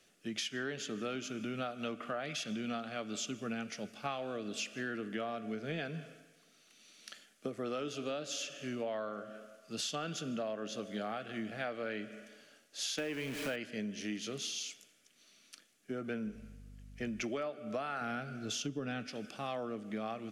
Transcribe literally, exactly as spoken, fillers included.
The experience of those who do not know Christ and do not have the supernatural power of the Spirit of God within. But for those of us who are the sons and daughters of God, who have a saving faith in Jesus, who have been indwelt by the supernatural power of God